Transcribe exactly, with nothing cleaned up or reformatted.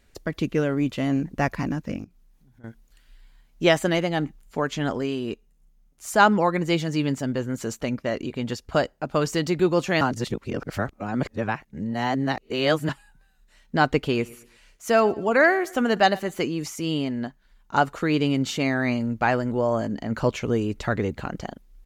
particular region, that kind of thing. Mm-hmm. Yes, and I think unfortunately, some organizations, even some businesses, think that you can just put a post into Google Translate. Not the case. So what are some of the benefits that you've seen of creating and sharing bilingual and, and culturally targeted content?